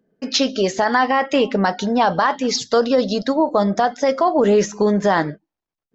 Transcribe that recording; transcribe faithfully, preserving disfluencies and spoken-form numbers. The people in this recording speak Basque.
Txiki izanagatik makina bat istorio ditugu kontatzeko gure hizkuntzan.